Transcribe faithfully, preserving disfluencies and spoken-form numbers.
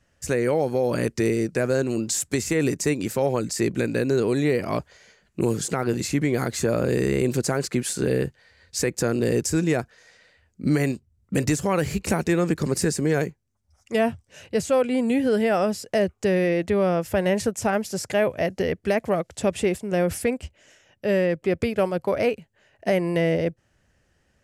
slag i år, hvor at, øh, der har været nogle specielle ting i forhold til blandt andet olie, og nu snakkede vi shipping-aktier øh, inden for tankskibssektoren øh, tidligere. Men, men det tror jeg da helt klart, det er noget, vi kommer til at se mere af. Ja, jeg så lige en nyhed her også, at øh, det var Financial Times, der skrev, at øh, BlackRock-topchefen Larry Fink øh, bliver bedt om at gå af af en øh,